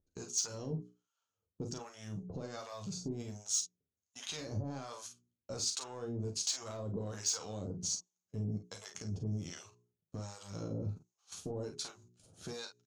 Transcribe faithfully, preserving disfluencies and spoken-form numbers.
itself. But then when you play out all the scenes, you can't have a story that's two allegories at once and, and it continue. But uh, for it to fit